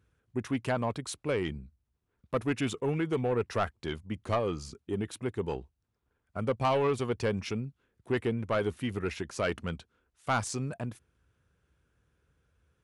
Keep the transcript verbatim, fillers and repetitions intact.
which we cannot explain, but which is only the more attractive because inexplicable, and the powers of attention, quickened by the feverish excitement, fasten and